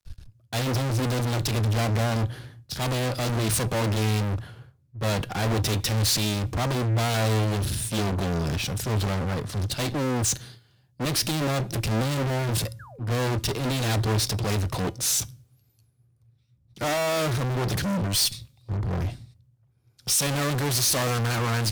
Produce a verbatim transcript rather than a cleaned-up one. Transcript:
I think Tennessee does enough to get the job done. It's probably an ugly football game, but I would take Tennessee probably by a field goal-ish. That feels about right for the Titans. Next game up, the Commanders go to Indianapolis to play the Colts. Uh, I'm going with the Commanders. Oh boy. Sam Ehlinger's the starter. Matt Ryan's